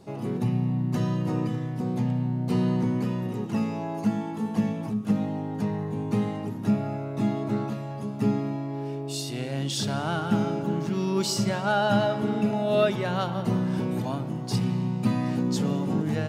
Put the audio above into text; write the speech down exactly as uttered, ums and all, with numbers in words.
弦上如像模样，黄金中人